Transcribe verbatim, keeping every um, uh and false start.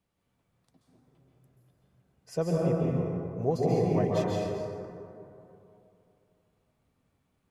Seven people, mostly in white shirts.